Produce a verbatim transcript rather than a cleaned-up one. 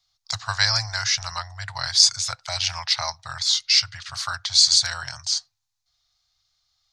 The prevailing notion among midwives is that vaginal childbirths should be preferred to caesareans.